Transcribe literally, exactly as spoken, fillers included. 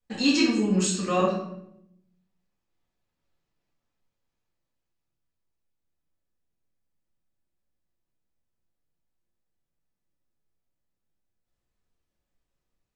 İyice bir vurmuştur o.